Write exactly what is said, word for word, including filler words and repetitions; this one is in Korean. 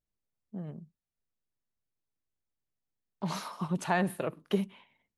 음. 자연스럽게.